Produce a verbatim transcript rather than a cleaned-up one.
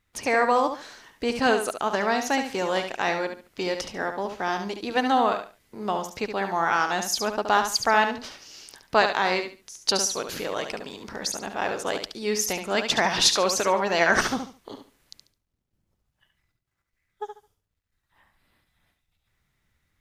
terrible, because otherwise I feel like I would be a terrible friend, even though most people are more honest with a best friend. But I just would feel like a mean person if I was like, you stink like trash, go sit over there.